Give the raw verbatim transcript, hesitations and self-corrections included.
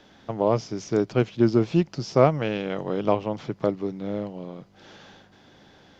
Ah bon, c'est c'est très philosophique tout ça, mais euh, ouais, l'argent ne fait pas le bonheur. euh,